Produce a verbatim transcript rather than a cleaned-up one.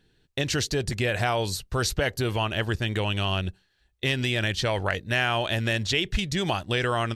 interested to get Hal's perspective on everything going on in the N H L right now. And then J P Dumont later on